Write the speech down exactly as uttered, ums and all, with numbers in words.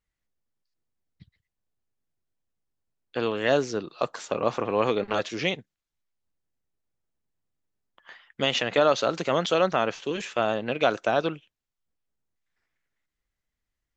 الغاز الأكثر وفرة في الغلاف الجوي النيتروجين. ماشي، أنا كده لو سألت كمان سؤال أنت معرفتوش فنرجع للتعادل.